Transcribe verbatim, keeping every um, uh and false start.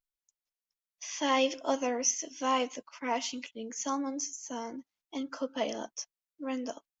Five others survived the crash including Salmon's son and co-pilot, Randall.